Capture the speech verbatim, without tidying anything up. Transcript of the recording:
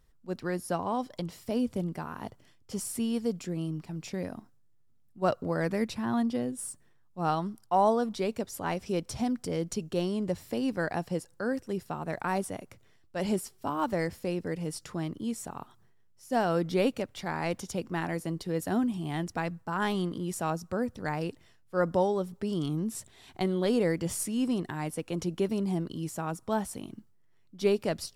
with resolve and faith in God to see the dream come true. What were their challenges? Well, all of Jacob's life, he attempted to gain the favor of his earthly father, Isaac, but his father favored his twin Esau. So Jacob tried to take matters into his own hands by buying Esau's birthright for a bowl of beans and later deceiving Isaac into giving him Esau's blessing. Jacob's